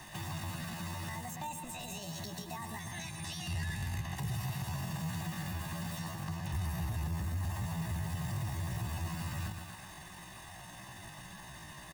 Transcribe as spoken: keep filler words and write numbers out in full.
Alles bestens, Izzy. Ich geb die Daten ab.